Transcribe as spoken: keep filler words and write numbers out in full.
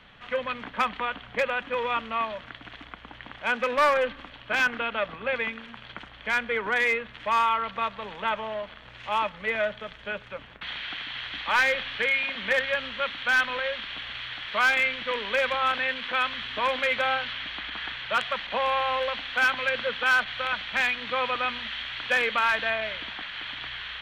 Human comfort hitherto unknown, and the lowest standard of living can be raised far above the level of mere subsistence. I see millions of families trying to live on income so meager that the pall of family disaster hangs over them day by day.